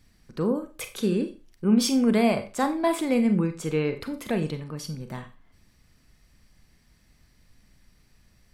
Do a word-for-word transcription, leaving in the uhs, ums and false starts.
또 특히 음식물에 짠맛을 내는 물질을 통틀어 이르는 것입니다.